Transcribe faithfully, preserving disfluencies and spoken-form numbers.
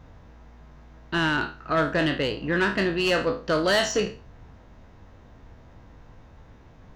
uh, are going to be. You're not going to be able to less